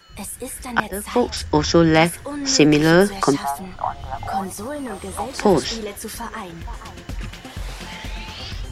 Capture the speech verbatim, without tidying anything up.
Other folks also left similar posts.